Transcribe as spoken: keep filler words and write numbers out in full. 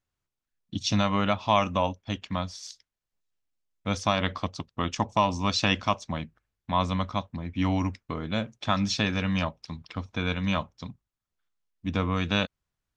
İçine böyle hardal, pekmez vesaire katıp böyle çok fazla şey katmayıp malzeme katmayıp yoğurup böyle kendi şeylerimi yaptım. Köftelerimi yaptım. Bir de böyle